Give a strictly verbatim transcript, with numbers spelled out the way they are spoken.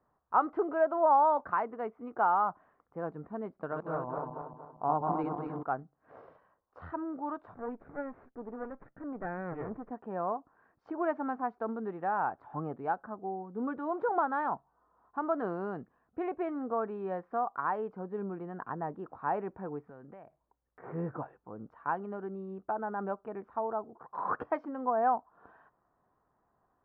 아무튼 그래도 어, 가이드가 있으니까 제가 좀 편해지더라고요. 아 근데 이게 또 잠깐. 참고로 저희 프랑스 식구들이 원래 착합니다. 예. 엄청 착해요. 시골에서만 사시던 분들이라 정에도 약하고 눈물도 엄청 많아요. 한 번은 필리핀 거리에서 아이 젖을 물리는 아낙이 과일을 팔고 있었는데 그걸 본 장인어른이 바나나 몇 개를 사오라고 그렇게 하시는 거예요.